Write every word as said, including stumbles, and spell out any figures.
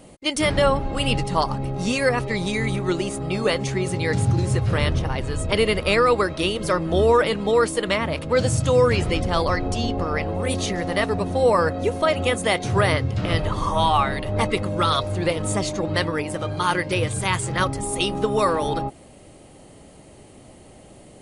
Nintendo, we need to talk. Year after year, you release new entries in your exclusive franchises, and in an era where games are more and more cinematic, where the stories they tell are deeper and richer than ever before, you fight against that trend, and hard. Epic romp through the ancestral memories of a modern-day assassin out to save the world.